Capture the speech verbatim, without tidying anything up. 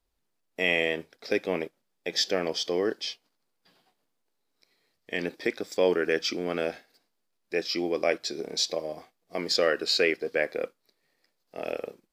and click on external storage, and then pick a folder that you want to that you would like to install. I mean, sorry, to save the backup. Uh,